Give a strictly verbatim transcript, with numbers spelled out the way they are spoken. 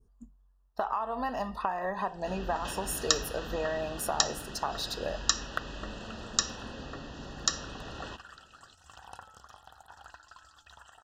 The Ottoman Empire had many vassal states of varying size attached to it.